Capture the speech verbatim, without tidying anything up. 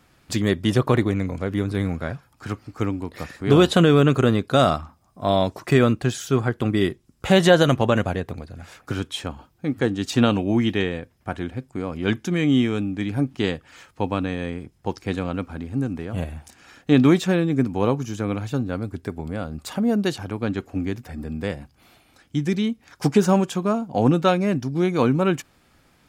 움직임에 미적거리고 있는 건가요? 미온적인 건가요? 그런 그런 것 같고요. 노회찬 의원은 그러니까 어, 국회의원 특수활동비 폐지하자는 법안을 발의했던 거잖아요. 그렇죠. 그러니까 이제 지난 오일에 발의를 했고요. 열두 명의 의원들이 함께 법안의 법 개정안을 발의했는데요. 예. 노회찬 의원이 근데 뭐라고 주장을 하셨냐면 그때 보면 참여연대 자료가 이제 공개도 됐는데 이들이 국회 사무처가 어느 당에 누구에게 얼마를